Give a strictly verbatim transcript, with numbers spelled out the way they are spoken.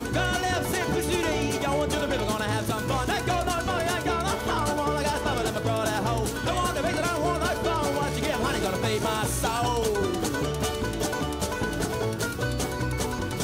Gonna live simple today. Y'all want to the river, gonna have some fun. They go no money, I got a home. All I got stuff with them across that hole. Don't want to make it, I don't want no phone. Once you get money, gonna feed my soul.